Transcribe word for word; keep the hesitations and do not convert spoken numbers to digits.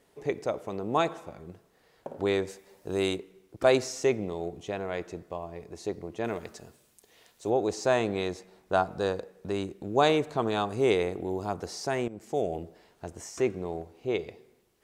Picked up from the microphone with the bass signal generated by the signal generator. So what we're saying is that the, the wave coming out here will have the same form as the signal here.